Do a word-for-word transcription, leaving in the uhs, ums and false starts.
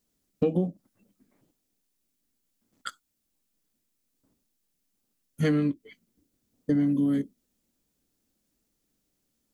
보고 هيمنج- هيمنجواي.